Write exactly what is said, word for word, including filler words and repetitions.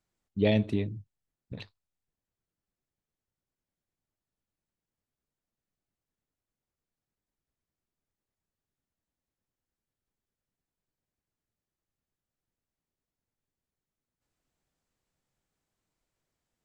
Ya entiendo.